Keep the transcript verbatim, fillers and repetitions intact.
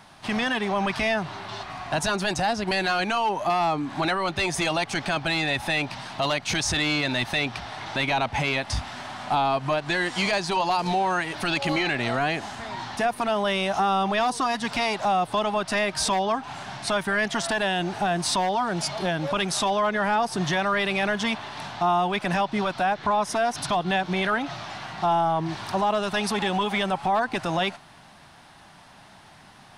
community when we can. That sounds fantastic, man. Now, I know um, when everyone thinks the electric company, they think electricity and they think they got to pay it. Uh, but there, you guys do a lot more for the community, right? Definitely. Um, we also educate uh, photovoltaic solar. So if you're interested in, in solar and, and putting solar on your house and generating energy, uh, we can help you with that process. It's called net metering. Um, a lot of the things we do, movie in the park at the lake.